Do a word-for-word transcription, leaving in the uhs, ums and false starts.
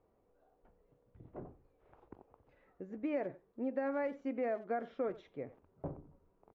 сбер не давай себе в горшочке